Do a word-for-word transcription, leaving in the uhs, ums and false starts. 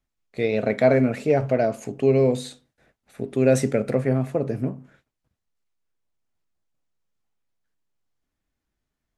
que recarga energías para futuros, futuras hipertrofias más fuertes, ¿no?